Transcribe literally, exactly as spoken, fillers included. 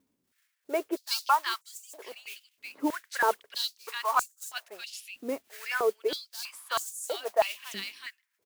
मैं किताबां ਦੀ ਛੂਟ ਪ੍ਰਾਪਤ ਕਰਕੇ ਬਹੁਤ ਖੁਸ਼ ਸੀ। ਮੈਂ ਉਹਨਾਂ ਉੱਤੇ ਸੌ ਬਚਾਏ ਹਨ।